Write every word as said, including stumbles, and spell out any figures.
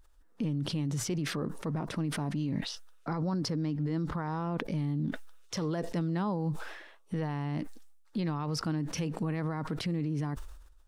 in Kansas City for, for about twenty-five years. I wanted to make them proud and to let them know that, you know, I was going to take whatever opportunities I